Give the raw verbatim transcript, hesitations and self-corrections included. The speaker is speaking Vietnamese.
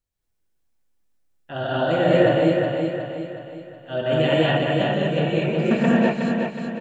ờ ờ, ý là ý là ý là ý là ý là ờ nãy giờ giờ nãy giờ nãy giờ